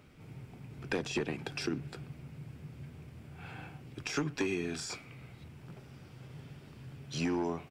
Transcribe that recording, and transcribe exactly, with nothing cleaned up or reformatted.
But that shit ain't the truth. The truth is, you're